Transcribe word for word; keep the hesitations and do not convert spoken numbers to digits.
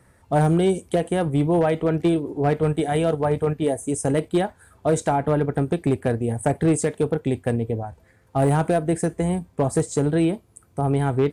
और हमने क्या किया, Vivo Y twenty, Y twenty I और वाई ट्वेंटी एस ये सेलेक्ट किया और स्टार्ट वाले बटन पे क्लिक कर दिया फैक्ट्री रीसेट के ऊपर क्लिक करने के बाद। और यहाँ पे आप देख सकते हैं प्रोसेस चल रही है, तो हम यहाँ वेट